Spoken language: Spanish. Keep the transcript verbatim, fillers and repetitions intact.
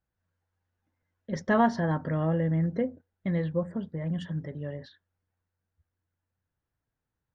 Está basada probablemente en esbozos de años anteriores.